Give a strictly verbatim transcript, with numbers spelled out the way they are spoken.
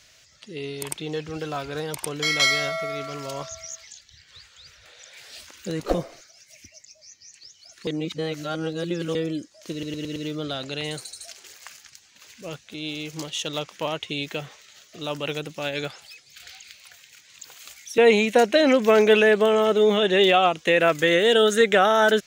ਤੇ ਟੀਨੇ ਟੁੰਡੇ ਲੱਗ ਰਹੇ ਆ, ਫੁੱਲ ਵੀ ਲੱਗ ਗਿਆ ਤਕਰੀਬਨ ਵਾਵਾ। देखो फिर नीचे गली भी तकरीबन लग रहे हैं। बाकी माशाल्लाह कपाह ठीक आ, अल्लाह बरकत पाएगा। सही तो तेनू बंगले बना दूं हजे यार तेरा बेरोजगार।